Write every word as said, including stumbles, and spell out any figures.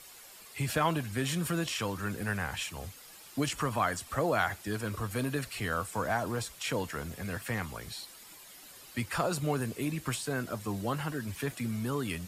He founded Vision for the Children International, which provides proactive and preventative care for at-risk children and their families. Because more than eighty percent of the one hundred fifty million